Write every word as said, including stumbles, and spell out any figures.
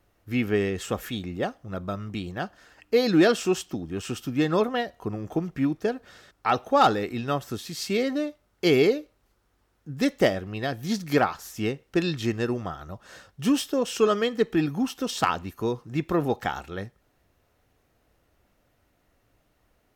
vive sua figlia, una bambina, e lui ha il suo studio, il suo studio enorme con un computer al quale il nostro si siede e determina disgrazie per il genere umano, giusto solamente per il gusto sadico di provocarle.